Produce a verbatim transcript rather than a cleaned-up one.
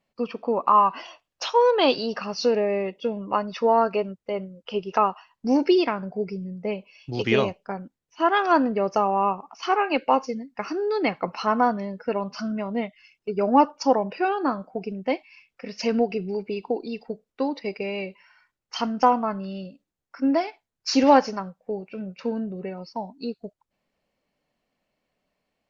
도 좋고, 아, 처음에 이 가수를 좀 많이 좋아하게 된 계기가 무비라는 곡이 있는데, 이게 무비요? 약간 사랑하는 여자와 사랑에 빠지는, 그러니까 한눈에 약간 반하는 그런 장면을 영화처럼 표현한 곡인데, 그래서 제목이 무비고, 이 곡도 되게 잔잔하니, 근데 지루하진 않고 좀 좋은 노래여서 이 곡,